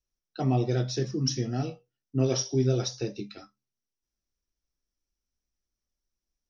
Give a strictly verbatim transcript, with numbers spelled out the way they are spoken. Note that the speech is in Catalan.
que malgrat ser funcional no descuida l'estètica.